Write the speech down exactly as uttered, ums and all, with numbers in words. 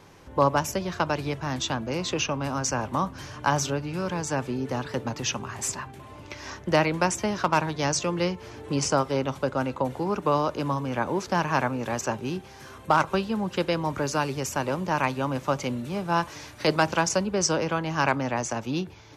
با بسته خبری پنجشنبه ششم آذر ماه از رادیو رضوی در خدمت شما هستم. در این بسته خبرهای از جمله میثاق نخبگان کنکور با امام رؤوف در حرم رضوی، برپایی موکب امام رضا علیه السلام در ایام فاطمیه و خدمت رسانی به زائران حرم رضوی،